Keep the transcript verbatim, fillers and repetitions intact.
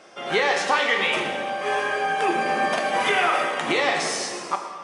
Yes, tiger knee. Yes.